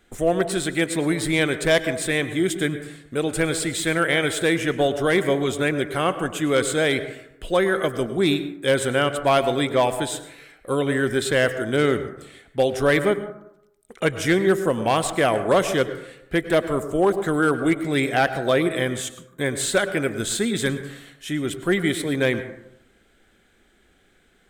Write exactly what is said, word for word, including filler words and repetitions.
Performances against Louisiana Tech and Sam Houston. Middle Tennessee center Anastasia Boldreva was named the Conference U S A Player of the Week, as announced by the league office earlier this afternoon. Boldreva, a junior from Moscow, Russia, picked up her fourth career weekly accolade and, and second of the season. She was previously named